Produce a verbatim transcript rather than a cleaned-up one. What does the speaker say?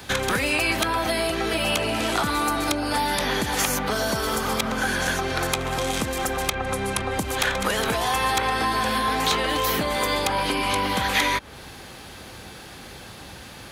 revolving me on the last blow, with raptured faith.